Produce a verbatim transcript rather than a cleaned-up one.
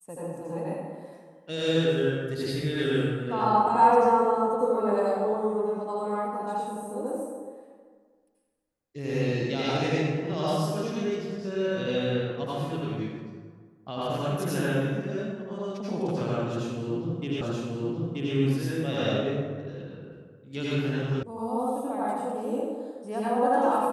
Hissettim tabii. Eee, teşekkür ederim. Eee Ya, bayağı canlandı böyle on yıldır falan arkadaş mısınız? Eee, ya, evet, burada aslında şöyle ikimiz de, eee, Afrika'da büyüdük. Aaa, farklı ülkelerdeydik, eee, ama çok ortak arkadaşımız oldu. Arkadaşımız oldu. Birbirimizi bayağı bir, eee, yakın tanıdık. O! Süper, çok iyi. Ya, bu arada